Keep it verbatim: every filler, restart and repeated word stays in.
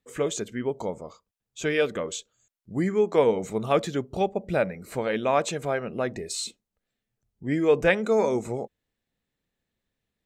flows that we will cover. So here it goes. We will go over on how to do proper planning for a large environment like this. We will then go over